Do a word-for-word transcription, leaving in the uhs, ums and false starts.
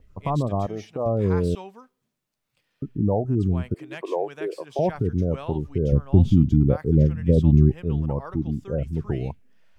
Og fremadrettet, så øh, lovgivningen for lov til at fortsætte med at producere synlige biler, eller hvad de nu måtte blive af motorer.